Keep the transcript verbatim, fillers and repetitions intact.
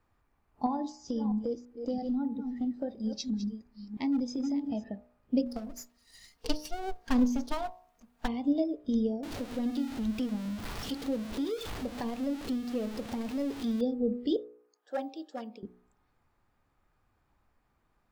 All same, they, they are not different for each month, and this is an error because if you consider the parallel year for twenty twenty-one, it would be the parallel period, the parallel year would be twenty twenty.